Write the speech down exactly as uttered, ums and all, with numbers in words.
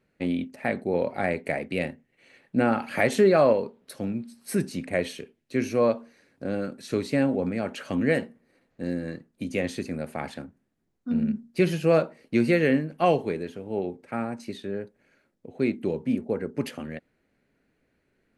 你太过爱改变，那还是要从自己开始，就是说，嗯、首先我们要承认，嗯、一件事情的发生。嗯，嗯，就是说，有些人懊悔的时候，他其实会躲避或者不承认。